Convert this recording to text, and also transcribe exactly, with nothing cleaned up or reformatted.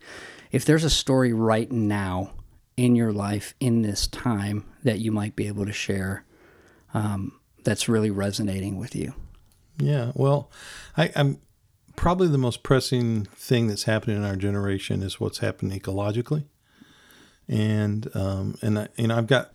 If there's a story right now in your life in this time that you might be able to share, um, that's really resonating with you. Yeah, well, I, I'm probably the most pressing thing that's happening in our generation is what's happening ecologically. And, um, and I, you know, I've got